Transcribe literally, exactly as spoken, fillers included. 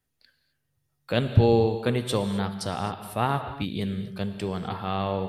Kan paw kan i cawmnak caah fakpi in kan ṭuan a hau.